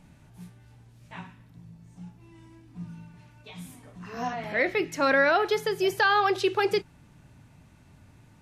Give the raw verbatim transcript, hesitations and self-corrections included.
Yes, good. Ah, perfect, Totoro. Just as you saw when she pointed.